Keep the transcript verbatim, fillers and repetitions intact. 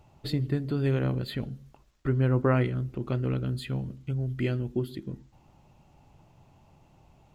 Los intentos de grabación: primero Brian tocando la canción en un piano acústico.